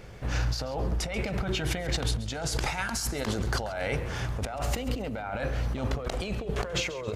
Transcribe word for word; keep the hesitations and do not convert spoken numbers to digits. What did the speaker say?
So take and put your fingertips just past the edge of the clay. Without thinking about it, you'll put equal pressure over the